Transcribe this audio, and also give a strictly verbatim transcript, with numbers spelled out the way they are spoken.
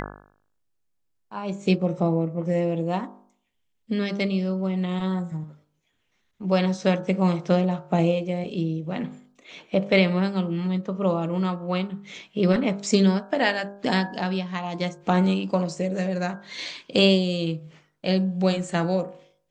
Ay, sí, por favor, porque de verdad no he tenido buena, buena suerte con esto de las paellas y bueno, esperemos en algún momento probar una buena. Y bueno, eh, si no, esperar a, a- a viajar allá a España y conocer de verdad eh, el buen sabor.